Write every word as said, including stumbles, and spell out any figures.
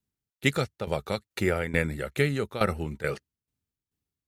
Kikattava kakkiainen ja Keijo Karhunteltta.